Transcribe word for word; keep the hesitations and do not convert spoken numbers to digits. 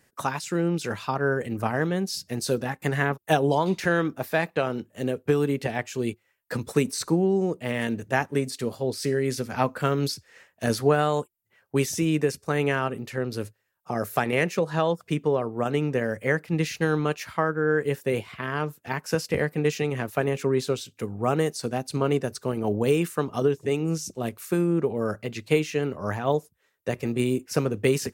classrooms or hotter environments. And so that can have a long-term effect on an ability to actually complete school. And that leads to a whole series of outcomes as well. We see this playing out in terms of our financial health. People are running their air conditioner much harder if they have access to air conditioning, have financial resources to run it. So that's money that's going away from other things like food or education or health that can be some of the basic